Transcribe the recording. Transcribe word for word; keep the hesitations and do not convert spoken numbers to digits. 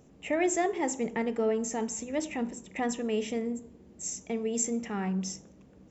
Tourism has been undergoing some serious transformations in recent times.